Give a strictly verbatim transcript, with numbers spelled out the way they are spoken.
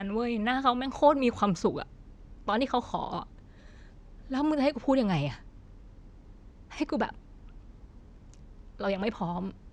อันเว้ยหน้าเขาแม่งโคตรมีความสุขอะตอนที่เขาขอแล้วมึงจะให้กูพูดยังไงอะให้กูแบบเรายังไม่พร้อม